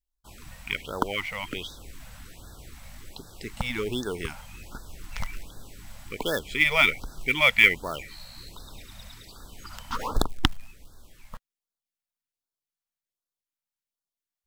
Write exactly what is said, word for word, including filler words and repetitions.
After I wash off this taquito heater here. Okay, see you later. Good luck to everybody.